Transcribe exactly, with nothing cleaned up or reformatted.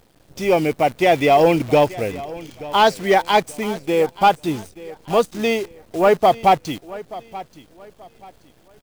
wamepatia their own girlfriend. As we are asking the parties, mostly Wiper Party,